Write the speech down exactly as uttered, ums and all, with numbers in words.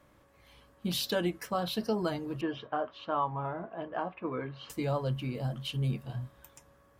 He studied classical languages at Saumur and afterwards theology at Geneva.